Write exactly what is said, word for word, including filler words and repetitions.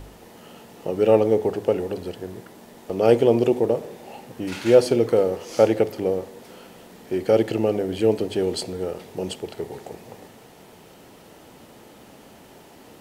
విరాళంగా కోటి రూపాయలు ఇవ్వడం జరిగింది. నాయకులందరూ కూడా ఈ క్రియాశీలక కార్యకర్తల ఈ కార్యక్రమాన్ని విజయవంతం చేయవలసిందిగా మనస్ఫూర్తిగా కోరుకుంటున్నాను.